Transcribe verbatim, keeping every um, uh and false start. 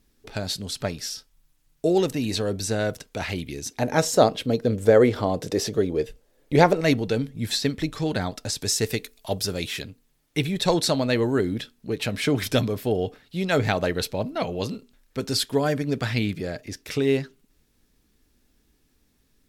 personal space. All of these are observed behaviours, and as such make them very hard to disagree with. You haven't labelled them, you've simply called out a specific observation. If you told someone they were rude, which I'm sure we've done before, you know how they respond. No, I wasn't. But describing the behaviour is clear